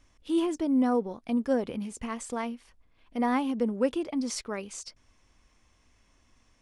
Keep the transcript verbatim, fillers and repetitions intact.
He has been noble and good in his past life, and I have been wicked and disgraced.